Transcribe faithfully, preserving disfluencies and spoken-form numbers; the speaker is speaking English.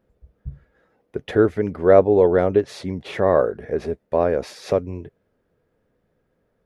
The turf and gravel around it seemed charred, as if by a sudden